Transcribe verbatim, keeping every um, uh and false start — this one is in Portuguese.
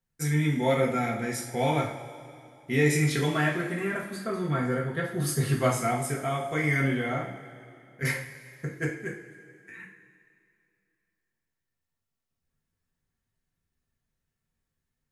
vindo embora da, da escola. E aí, assim, chegou uma época que nem era Fusca Azul mais, era qualquer Fusca que passava, você tava apanhando já.